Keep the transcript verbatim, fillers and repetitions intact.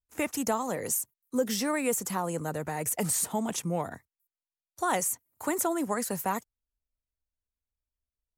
fifty dollars, luxurious Italian leather bags, and so much more. Plus, Quince only works with factories.